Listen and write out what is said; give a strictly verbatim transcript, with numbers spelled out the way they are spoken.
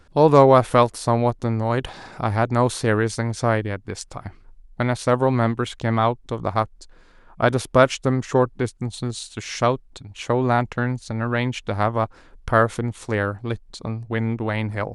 Although I felt somewhat annoyed, I had no serious anxiety at this time. When several members came out of the hut, I dispatched them short distances to shout and show lanterns and arranged to have a paraffin flare lit on Wind Vane Hill.